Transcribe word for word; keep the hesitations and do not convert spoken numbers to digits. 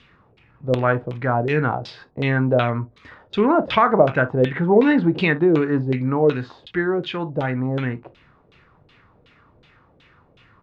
the life of God in us. And um, so we want to talk about that today, because one of the things we can't do is ignore the spiritual dynamic